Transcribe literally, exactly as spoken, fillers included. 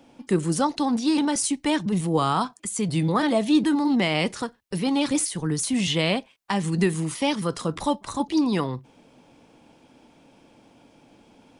Que vous entendiez ma superbe voix, c'est du moins l'avis de mon maître, vénéré sur le sujet, à vous de vous faire votre propre opinion.